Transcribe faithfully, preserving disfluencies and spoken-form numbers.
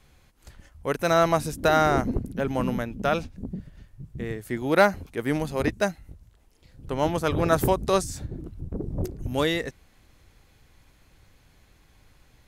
Ahorita nada más está el monumental eh, figura que vimos ahorita. Tomamos algunas fotos muy